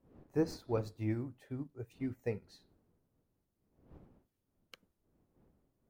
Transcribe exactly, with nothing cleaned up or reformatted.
This was due to a few things.